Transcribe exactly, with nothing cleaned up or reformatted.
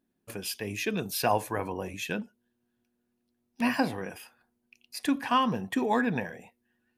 manifestation and self-revelation? Nazareth. It's too common, too ordinary.